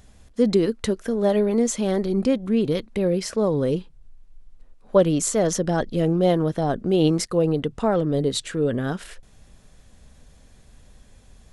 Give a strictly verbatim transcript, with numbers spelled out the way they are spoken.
The Duke took the letter in his hand and did read it very slowly. What he says about young men without means going into Parliament is true enough.